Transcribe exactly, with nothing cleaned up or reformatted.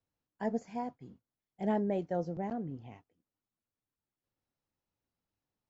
I was happy, and I made those around me happy.